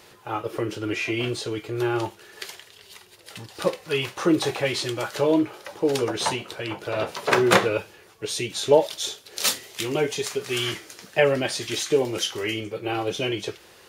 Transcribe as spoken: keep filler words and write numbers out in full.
out the front of the machine, so we can now put the printer casing back on, pull the receipt paper through the receipt slots. You'll notice that the error message is still on the screen, but now there's no need to